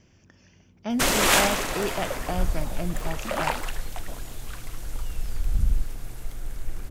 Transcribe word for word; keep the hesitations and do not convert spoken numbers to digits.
N C S, E X S, and N S F.